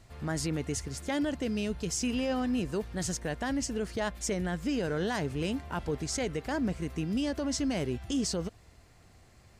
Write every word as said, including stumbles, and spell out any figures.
μαζί με τις Χριστιάνα Αρτεμίου και Σίλια Ιωαννίδου να σας κρατάνε συντροφιά σε ένα δίωρο live link από τις έντεκα μέχρι τη μία το μεσημέρι. Είσοδο